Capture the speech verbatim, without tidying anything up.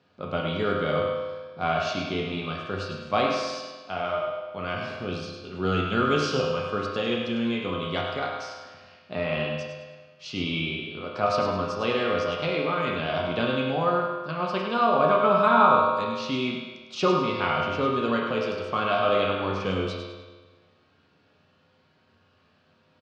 about a year ago. Uh, she gave me my first advice uh, when I was really nervous, so my first day of doing it, going to Yuk Yuk's. And she, a couple several months later, was like, hey, Ryan, uh, have you done any more? And I was like, no, I don't know how. And she showed me how. She showed me the right places to find out how to get on more shows.